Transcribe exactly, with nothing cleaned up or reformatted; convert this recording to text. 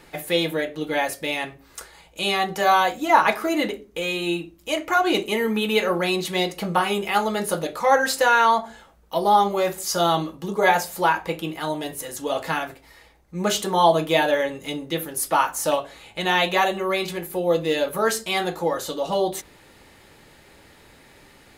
my favorite bluegrass band. And uh, yeah, I created a it, probably an intermediate arrangement combining elements of the Carter style along with some bluegrass flat picking elements as well, kind of mushed them all together in, in different spots. So, and I got an arrangement for the verse and the chorus, so the whole